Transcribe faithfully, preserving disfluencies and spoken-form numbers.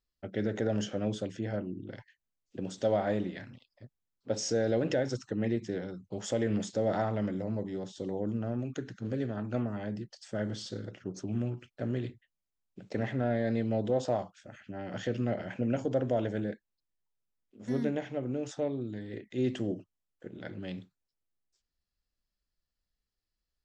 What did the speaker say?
كده كده مش هنوصل فيها ل- لمستوى عالي يعني. بس لو انت عايزة تكملي ت- توصلي لمستوى أعلى من اللي هما بيوصلوه لنا، ممكن تكملي مع الجامعة عادي، بتدفعي بس الرسوم وتكملي. لكن احنا يعني الموضوع صعب، فاحنا آخرنا احنا بناخد أربع ليفلات. المفروض إن امم. احنا بنوصل ل إيه تو في الألماني.